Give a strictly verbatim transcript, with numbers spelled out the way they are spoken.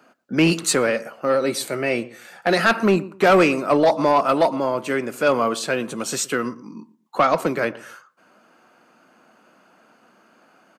meat to it, or at least for me. And it had me going a lot more, a lot more during the film. I was turning to my sister and quite often going,